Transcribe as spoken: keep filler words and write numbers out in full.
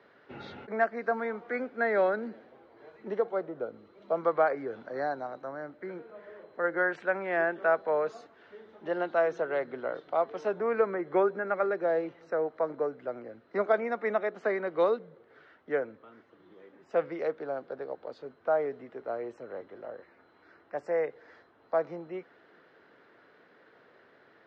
Pag nakita mo yung pink na yon, hindi ka pwede doon. Pambabae yun. Ayan, nakita mo yung pink. For girls lang yan. Tapos, dyan lang tayo sa regular. Tapos sa dulo, may gold na nakalagay. So, pang gold lang yan. Yung kanina pinakita sa'yo na gold, yun. Sa V I P lang, pwede ko pa. So, tayo, dito tayo sa regular. Kasi, pag hindi